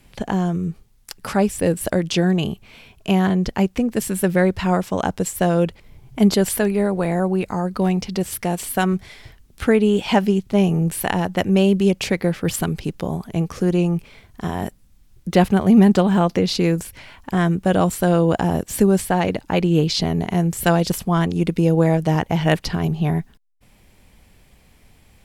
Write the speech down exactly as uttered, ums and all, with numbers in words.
um, crisis or journey. And I think this is a very powerful episode. And just so you're aware, we are going to discuss some pretty heavy things uh, that may be a trigger for some people, including uh, definitely mental health issues, um, but also uh, suicide ideation. And so I just want you to be aware of that ahead of time here.